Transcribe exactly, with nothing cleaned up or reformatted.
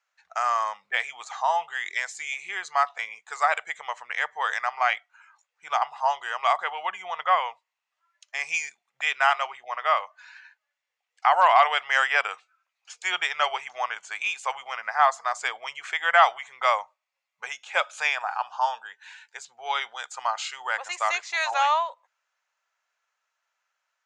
um, that he was hungry. And see, here's my thing, because I had to pick him up from the airport, and I'm like, he like, I'm hungry. I'm like, okay, well, where do you want to go? And he did not know where he wanted to go. I rode all the way to Marietta. Still didn't know what he wanted to eat, so we went in the house, and I said, when you figure it out, we can go. But he kept saying, like, I'm hungry. This boy went to my shoe rack was and started Was he six years old?